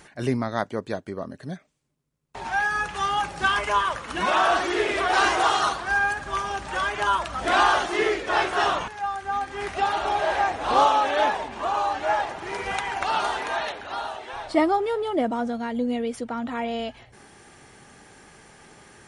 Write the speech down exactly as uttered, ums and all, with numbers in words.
အလိမ္မာကပြောပြပေးပါမယ်ခင်ဗျာရန်ကုန်မြို့မြို့နယ်ပေါင်းစုံကလူငယ်တွေစုပေါင်းထားတဲ့